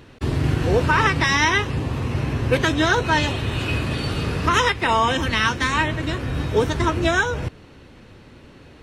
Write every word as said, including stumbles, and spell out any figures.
Ủa khó hả ta? Để tao nhớ coi. Khó hả trời, hồi nào ta? Để tao nhớ. Ủa sao tao không nhớ?